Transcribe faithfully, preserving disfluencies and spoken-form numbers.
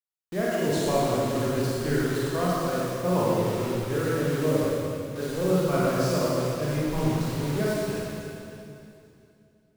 The actual spotlight never disappeared was crossed by a fellow with a very heavy load, as well as by myself and the opponents who guessed it.